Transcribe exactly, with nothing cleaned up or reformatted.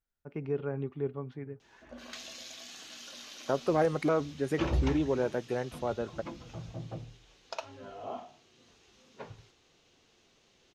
आके गिर रहा है न्यूक्लियर बम सीधे। तब तो भाई मतलब जैसे कि थ्योरी बोला जाता है ग्रैंडफादर पर